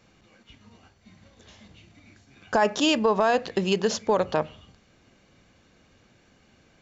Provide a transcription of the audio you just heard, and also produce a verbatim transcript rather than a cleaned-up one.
какие бывают виды спорта?